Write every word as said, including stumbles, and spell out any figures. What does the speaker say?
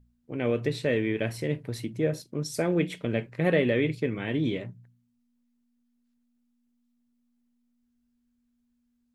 Una botella de vibraciones positivas, un sándwich con la cara de la Virgen María.